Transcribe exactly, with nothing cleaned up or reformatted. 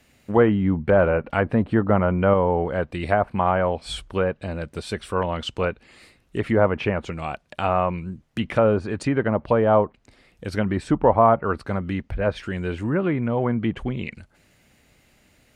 way you bet it, I think you're going to know at the half mile split and at the six furlong split if you have a chance or not. Um, because it's either going to play out, it's going to be super hot, or it's going to be pedestrian. There's really no in between.